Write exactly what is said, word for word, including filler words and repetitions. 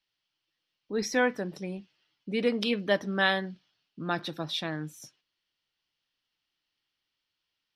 We certainly didn't give that man much of a chance.